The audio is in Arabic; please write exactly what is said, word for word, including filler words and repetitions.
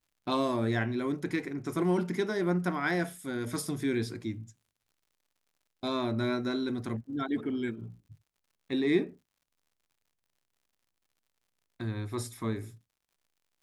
اه يعني لو انت كده، انت طالما قلت كده يبقى انت معايا في فاست اند فيوريوس اكيد. اه ده ده اللي متربيين عليه كلنا. الايه؟ آه فاست فايف.